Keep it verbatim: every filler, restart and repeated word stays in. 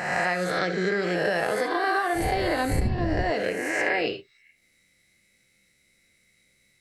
I was like really good. I was like, oh my god, I'm saying it, I'm saying it good. Like, this is great.